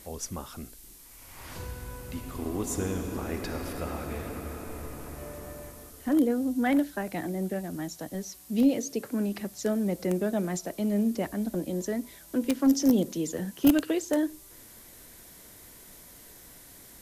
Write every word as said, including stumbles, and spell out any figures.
ausmachen. Die große Weiterfrage. Hallo, meine Frage an den Bürgermeister ist, wie ist die Kommunikation mit den BürgermeisterInnen der anderen Inseln und wie funktioniert diese? Liebe Grüße!